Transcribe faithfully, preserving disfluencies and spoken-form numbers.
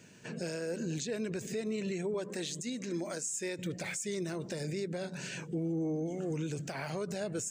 الجانب الثاني اللي هو تجديد المؤسسات وتحسينها وتهذيبها وتعهدها